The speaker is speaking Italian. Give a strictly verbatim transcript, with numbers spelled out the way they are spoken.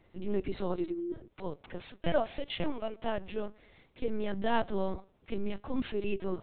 di un episodio di un podcast, però se c'è un vantaggio che mi ha dato, che mi ha conferito